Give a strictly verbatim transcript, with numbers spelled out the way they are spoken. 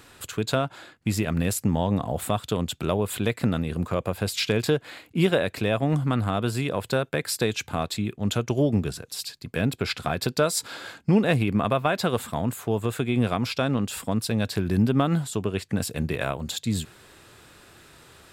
Auf Twitter, wie sie am nächsten Morgen aufwachte und blaue Flecken an ihrem Körper feststellte. Ihre Erklärung, man habe sie auf der Backstage-Party unter Drogen gesetzt. Die Band bestreitet das. Nun erheben aber weitere Frauen Vorwürfe gegen Rammstein und Frontsänger Till Lindemann, so berichten es N D R und die Süd.